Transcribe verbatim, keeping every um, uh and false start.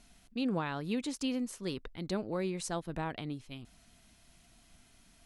Meanwhile, you just eat and sleep and don't worry yourself about anything.